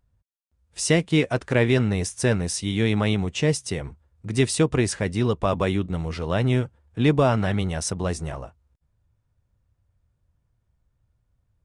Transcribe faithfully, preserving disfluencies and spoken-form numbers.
Всякие откровенные сцены с ее и моим участием, где все происходило по обоюдному желанию, либо она меня соблазняла.